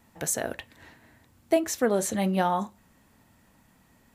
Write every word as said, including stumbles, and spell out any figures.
episode. Thanks for listening, y'all.